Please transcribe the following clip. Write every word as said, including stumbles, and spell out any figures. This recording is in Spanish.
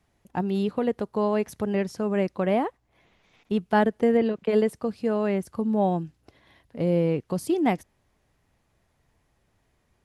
A mi hijo le tocó exponer sobre Corea y parte de lo que él escogió es como eh, cocina,